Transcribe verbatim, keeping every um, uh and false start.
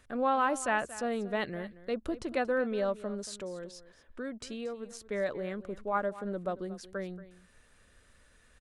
And while I sat studying Ventnor, they put together a meal from the stores, brewed tea over the spirit lamp with water from the bubbling spring.